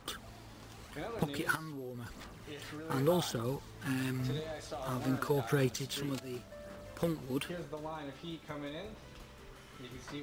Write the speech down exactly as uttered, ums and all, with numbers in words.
pocket hand warmer, and also um, I've incorporated some of the punk wood. Here's the line of heat coming in. You can see